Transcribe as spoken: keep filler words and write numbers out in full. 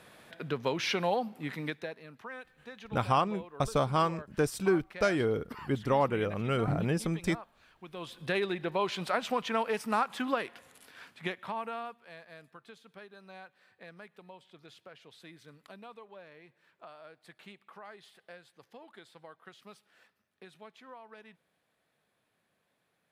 När han, alltså han, det slutar ju, vi drar det redan nu här, ni som tittar. With those daily devotions, I just want you to know it's not too late to get caught up and, and participate in that and make the most of this special season. Another way uh, to keep Christ as the focus of our Christmas is what you're already